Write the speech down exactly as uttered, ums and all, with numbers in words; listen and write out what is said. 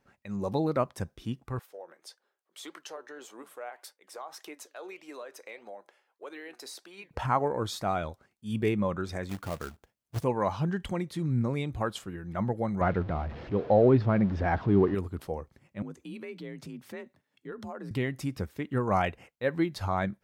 and level it up to peak performance. From superchargers, roof racks, exhaust kits, L E D lights, and more, whether you're into speed, power, or style, eBay Motors has you covered. With over one hundred twenty-two million parts for your number one ride or die, you'll always find exactly what you're looking for. And with eBay Guaranteed Fit, your part is guaranteed to fit your ride every time,